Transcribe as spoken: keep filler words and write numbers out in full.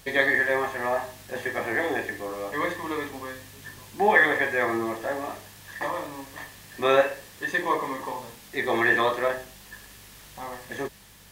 Mitä kyselemään sellainen? Essikassa kengästi puolella. Ei voisi kuulla vet muu. Muu ei ole ketään on nuorta. Mais... Et c'est quoi comme cornet? Et comme les autres? Ah ouais.